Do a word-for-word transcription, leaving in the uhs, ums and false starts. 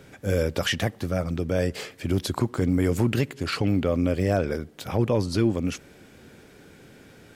Äh, D'Architekte waren dabei, fir do ze kucken, méi ja, wo drégt de schon dann real. Haut as so, wann